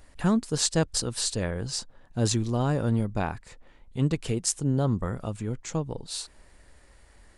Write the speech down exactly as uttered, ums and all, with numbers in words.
Count the steps of stairs as you lie on your back indicates the number of your troubles.